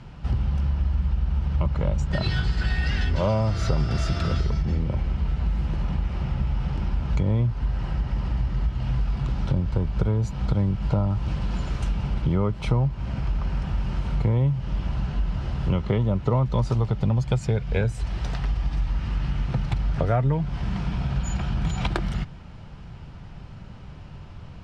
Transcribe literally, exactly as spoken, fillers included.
Ok, ahí está. Oh, esa música, Dios mío. Ok. treinta y tres, treinta y ocho. Ok. Ok, ya entró. Entonces lo que tenemos que hacer es apagarlo.